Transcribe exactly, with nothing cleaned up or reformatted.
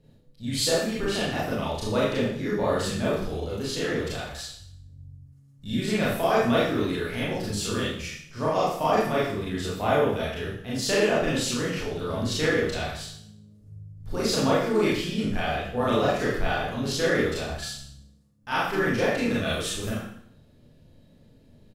Use seventy percent ethanol to wipe down ear bars and mouth hole of the stereotax. Using a five microliter Hamilton syringe, draw up five microliters of viral vector and set it up in a syringe holder on the stereotax. Place a microwave heating pad or an electric pad on the stereotax. After injecting the mouse with an